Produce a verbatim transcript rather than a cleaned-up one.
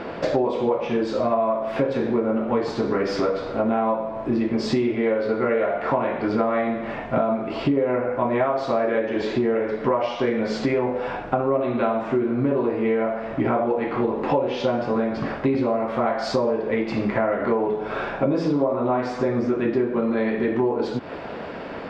Sports watches are fitted with an oyster bracelet, and now, as you can see here, it's a very iconic design. Um, here on the outside edges here it's brushed stainless steel, and running down through the middle here you have what they call the polished center links. These are in fact solid eighteen karat gold, and this is one of the nice things that they did when they, they brought this